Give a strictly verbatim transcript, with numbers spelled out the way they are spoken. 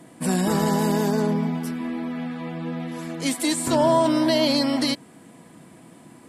Wärmt ist die Sonne in die